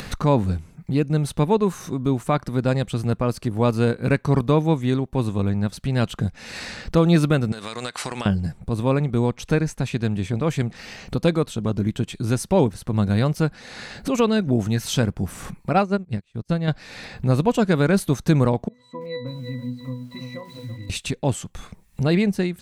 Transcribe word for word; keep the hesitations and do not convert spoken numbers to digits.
Tkowy. Jednym z powodów był fakt wydania przez nepalskie władze rekordowo wielu pozwoleń na wspinaczkę. To niezbędny warunek formalny. Pozwoleń było czterysta siedemdziesiąt osiem. Do tego trzeba doliczyć zespoły wspomagające, złożone głównie z szerpów. Razem, jak się ocenia, na zboczach Everestu w tym roku w sumie będzie blisko tysiąc dwieście osób. Najwięcej w